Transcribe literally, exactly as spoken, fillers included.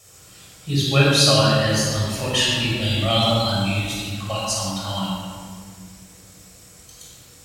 His website has unfortunately been rather unused in quite some time.